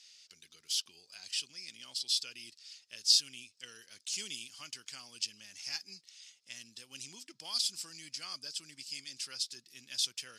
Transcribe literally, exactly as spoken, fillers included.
to go to school, actually, and he also studied at SUNY or uh, CUNY Hunter College in Manhattan. And uh, when he moved to Boston for a new job, that's when he became interested in esoteric